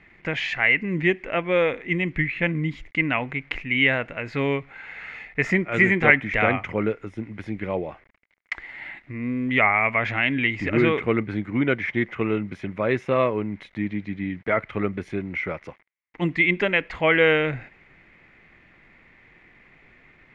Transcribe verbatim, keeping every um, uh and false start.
das Scheiden wird aber in den Büchern nicht genau geklärt. Also es sind, also sie sind glaub, halt die da. Steintrolle sind ein bisschen grauer. Ja, wahrscheinlich. Die also, Höhlentrolle ein bisschen grüner, die Schneetrolle ein bisschen weißer und die, die, die, die Bergtrolle ein bisschen schwärzer. Und die Internettrolle